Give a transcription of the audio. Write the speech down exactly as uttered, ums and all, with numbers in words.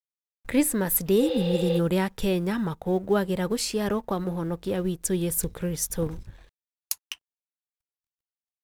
Christmas Day nĩ mĩthenya ũrĩa Kenya makũngũagĩra gũciarwo kwa mũhonokia witũ Yesu Kristo.